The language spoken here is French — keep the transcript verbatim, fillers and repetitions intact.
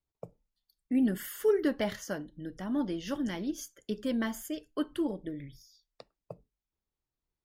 Une foule de personnes, notamment des journalistes, étaient massées autour de lui.